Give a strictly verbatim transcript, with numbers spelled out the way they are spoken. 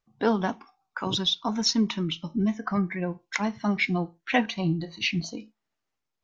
Buildup causes other symptoms of mitochondrial trifunctional protein deficiency.